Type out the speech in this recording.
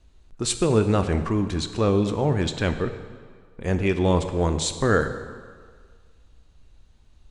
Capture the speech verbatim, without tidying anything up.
The spill had not improved his clothes or his temper, and he had lost one spur.